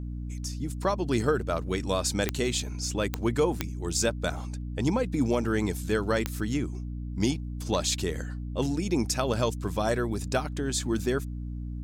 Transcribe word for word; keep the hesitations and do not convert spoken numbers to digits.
You've probably heard about weight loss medications like Wegovy or Zepbound, and you might be wondering if they're right for you. Meet PlushCare, a leading telehealth provider with doctors who are there